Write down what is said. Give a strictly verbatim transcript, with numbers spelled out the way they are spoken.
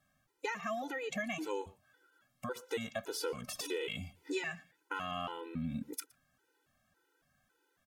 Yeah, how old are you turning? So, birthday episode today. Yeah. Um,